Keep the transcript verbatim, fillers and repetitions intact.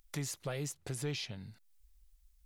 displaced position.